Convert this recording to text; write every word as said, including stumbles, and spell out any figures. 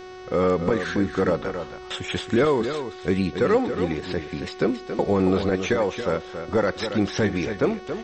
э, больших городах осуществлялось ритором или софистом. Он назначался городским советом